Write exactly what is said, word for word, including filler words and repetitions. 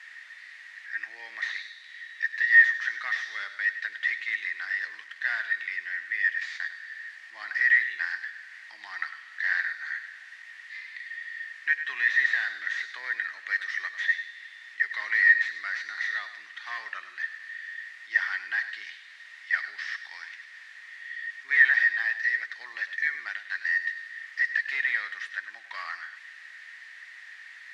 Hän huomasi, että Jeesuksen kasvoja peittänyt hikiliina ei ollut käärinliinojen vieressä, vaan erillään omana käärönään. Nyt tuli sisään myös se toinen opetuslapsi, joka oli ensimmäisenä saapunut haudalle, ja hän näki ja uskoi. Vielä he näet eivät olleet ymmärtäneet, että kirjoitusten mukaan